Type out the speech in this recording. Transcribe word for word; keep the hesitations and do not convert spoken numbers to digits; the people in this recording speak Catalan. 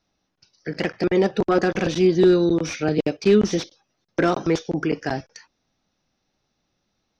El tractament actual dels residus radioactius és, però, més complicat.